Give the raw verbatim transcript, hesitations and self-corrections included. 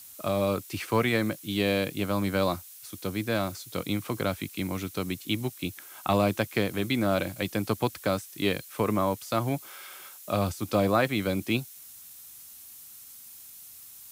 uh, tých fóriem je, je veľmi veľa. Sú to videá, sú to infografiky, môžu to byť e-booky, ale aj také webináre. Aj tento podcast je forma obsahu. Uh, sú to aj live eventy.